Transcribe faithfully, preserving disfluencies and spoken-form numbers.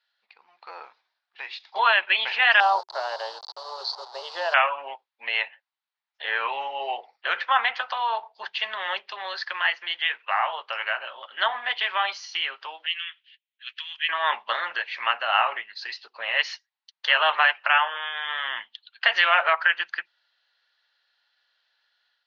que eu nunca presto. Pô, é bem geral, cara. Eu sou, eu sou bem geral mesmo. Eu, eu ultimamente eu tô curtindo muito música mais medieval, tá ligado? Não medieval em si, eu tô ouvindo, eu tô ouvindo uma banda chamada Auri, não sei se tu conhece, que ela vai pra um... Quer dizer, eu, eu acredito que